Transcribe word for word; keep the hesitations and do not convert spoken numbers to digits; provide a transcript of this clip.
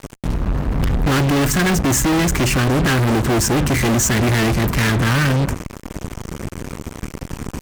یاد گرفتن از بسیاری از کشورها در حال توسعه که خیلی سریع حرکت کردند